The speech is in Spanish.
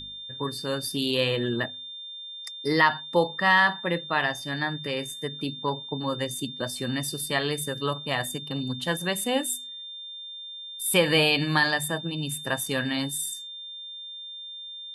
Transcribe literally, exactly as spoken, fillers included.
recursos y el, la poca preparación ante este tipo como de situaciones sociales es lo que hace que muchas veces se den malas administraciones